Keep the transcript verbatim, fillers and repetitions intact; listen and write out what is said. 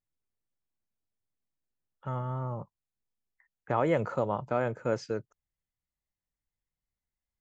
啊，表演课吗？表演课是